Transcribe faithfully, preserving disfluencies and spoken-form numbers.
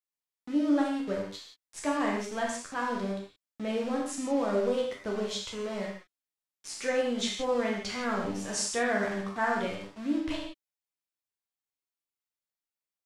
New language, skies less clouded, may once more wake the wish to live. Strange foreign towns astir and crowded, new